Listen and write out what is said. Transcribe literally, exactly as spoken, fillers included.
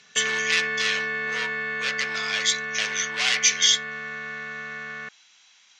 to in them were recognized as righteous.